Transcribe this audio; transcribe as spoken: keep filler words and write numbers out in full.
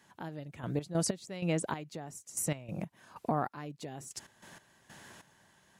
of income. There's no such thing as I just sing or I just